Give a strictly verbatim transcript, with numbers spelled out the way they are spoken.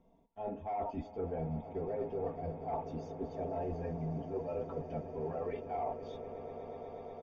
An art historian, curator and artist specializing in global contemporary art.